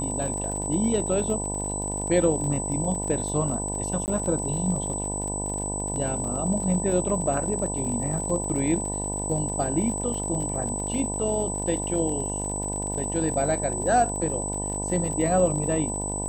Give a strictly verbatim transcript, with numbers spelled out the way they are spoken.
la alcaldía y todo eso, pero metimos personas. Esa fue la estrategia de nosotros. Llamábamos gente de otros barrios para que vinieran a construir con palitos, con ranchitos, techos, techos de mala calidad, pero se metían a dormir ahí.